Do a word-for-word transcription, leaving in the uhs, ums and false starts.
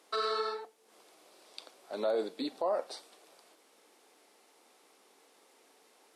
And now the B part.